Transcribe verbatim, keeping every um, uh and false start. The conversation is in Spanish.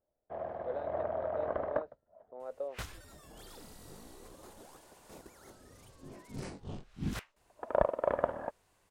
Hola, ¿cómo estás? ¿Cómo va todo?